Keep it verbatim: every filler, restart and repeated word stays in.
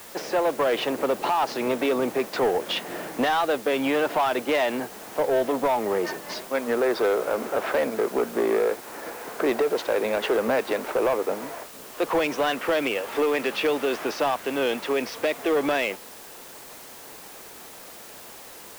A celebration for the passing of the Olympic torch. Now they've been unified again for all the wrong reasons. When you lose a, a, a friend, it would be uh, pretty devastating, I should imagine, for a lot of them. The Queensland Premier flew into Childers this afternoon to inspect the remains.